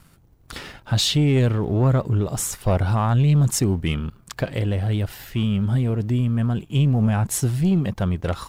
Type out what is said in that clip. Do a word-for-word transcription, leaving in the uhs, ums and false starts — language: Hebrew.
השיר וראול אספר, העלים הצהובים, כאלה היפים, היורדים, ממלאים ומעצבים את המדרחוב.